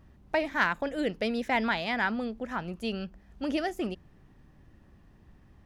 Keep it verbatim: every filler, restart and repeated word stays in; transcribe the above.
ไปหาคนอื่นไปมีแฟนใหม่อะนะมึงกูถามจริงๆมึงคิดว่าสิ่ง